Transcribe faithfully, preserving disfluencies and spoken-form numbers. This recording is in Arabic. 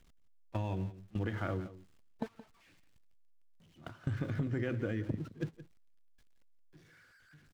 اه مريحة قوي. بجد ايوه.